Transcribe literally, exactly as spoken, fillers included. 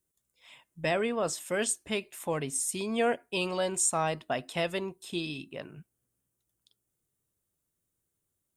Barry was first picked for the senior England side by Kevin Keegan.